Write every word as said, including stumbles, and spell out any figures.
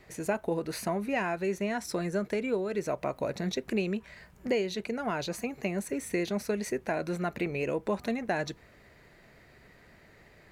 Esses acordos são viáveis em ações anteriores ao pacote anticrime, desde que não haja sentença e sejam solicitados na primeira oportunidade.